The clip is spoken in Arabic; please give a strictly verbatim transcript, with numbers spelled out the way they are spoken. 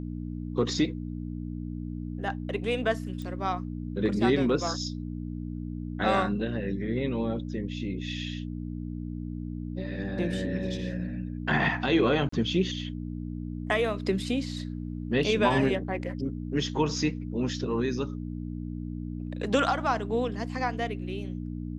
كرسي. لا رجلين بس مش أربعة. رجلين بس. هي اه عندها رجلين وما بتمشيش. تمشيش. آه... ايوه ايوه ما بتمشيش. أيوة ما بتمشيش. ايه ماشي، ما هو بقى هي م- حاجة؟ مش كرسي ومش ترابيزة. دول أربع رجول، هات حاجة عندها رجلين.